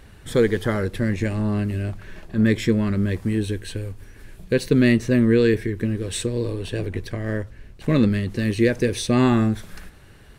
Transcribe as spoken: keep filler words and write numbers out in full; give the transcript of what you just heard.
sort of guitar that turns you on, you know, and makes you want to make music. So that's the main thing, really, if you're going to go solo, is have a guitar. It's one of the main things. You have to have songs